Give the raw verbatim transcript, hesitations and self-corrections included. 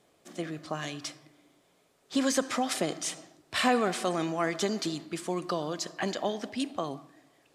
They replied, "He was a prophet, powerful in word and deed before God and all the people.